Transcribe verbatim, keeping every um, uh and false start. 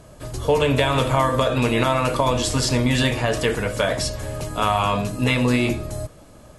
Holding down the power button when you're not on a call and just listening to music has different effects. Um, namely,